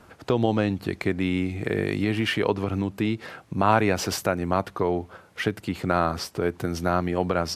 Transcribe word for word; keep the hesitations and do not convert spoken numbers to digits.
V tom momente, kedy Ježiš je odvrhnutý, Mária sa stane matkou všetkých nás. To je ten známy obraz